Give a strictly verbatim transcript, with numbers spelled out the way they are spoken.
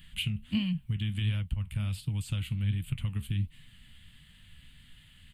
Mm. We do video, podcast, or social media photography.